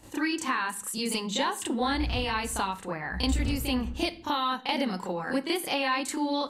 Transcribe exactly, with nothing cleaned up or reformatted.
three tasks using just one A I software. Introducing HitPaw Edimacore. With this A I tool,